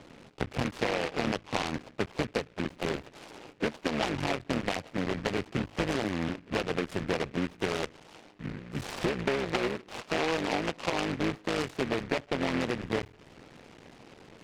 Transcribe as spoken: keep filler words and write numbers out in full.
potential in the pond specific boosters. If someone has been vaccinated but is considering whether they should get a booster, should they wait for an Omicron booster? Should they get the one that exists?